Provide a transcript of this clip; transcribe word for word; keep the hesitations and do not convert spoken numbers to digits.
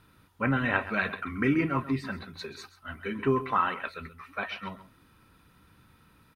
When I have read a million of these sentences, I am going to apply as a professional.